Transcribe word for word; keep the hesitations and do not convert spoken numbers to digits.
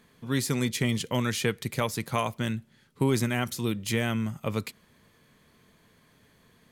recently changed ownership to Kelsey Kaufman, who is an absolute gem of a